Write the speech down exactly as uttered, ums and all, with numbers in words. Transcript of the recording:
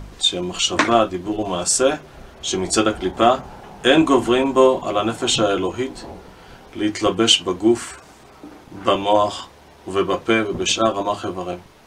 שמחשבה, דיבור ומעשה, שמצד הקליפה אין גוברים בו על הנפש האלוהית להתלבש בגוף, במוח ובפה ובשאר רמ"ח איברים.